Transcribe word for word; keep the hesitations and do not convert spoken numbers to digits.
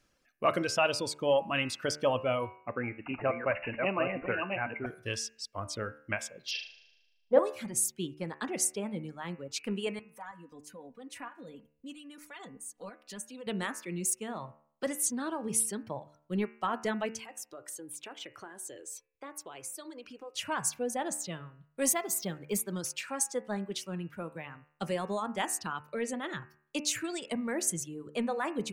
Welcome to Side Hustle School. My name is Chris Guillebeau. I'll bring you the detailed question and my answer after this sponsor message. Knowing how to speak and understand a new language can be an invaluable tool when traveling, meeting new friends, or just even to master a new skill. But it's not always simple when you're bogged down by textbooks and structured classes. That's why so many people trust Rosetta Stone. Rosetta Stone is the most trusted language learning program, available on desktop or as an app. It truly immerses you in the language